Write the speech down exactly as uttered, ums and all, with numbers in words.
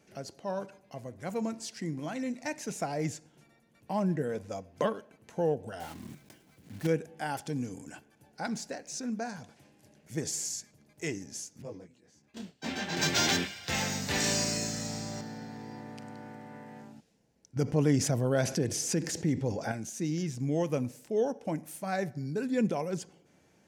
as part of a government streamlining exercise under the BERT program. Good afternoon. I'm Stetson Babb. This is the latest. The police have arrested six people and seized more than four point five million dollars